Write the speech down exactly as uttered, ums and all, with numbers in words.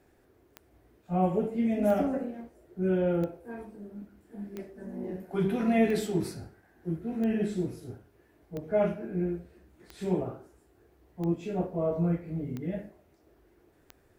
А вот именно э, культурные ресурсы. Культурные ресурсы. Вот каждое э, село получило по одной книге.